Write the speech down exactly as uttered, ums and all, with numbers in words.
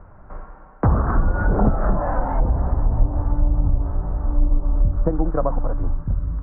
Tengo un trabajo para ti.